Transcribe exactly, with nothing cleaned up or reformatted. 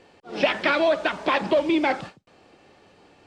¡Se acabó esta pantomima!